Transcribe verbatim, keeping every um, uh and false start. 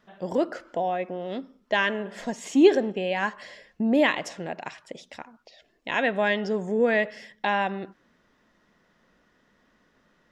rückbeugen, dann forcieren wir ja mehr als hundertachtzig Grad. Ja, wir wollen sowohl ähm,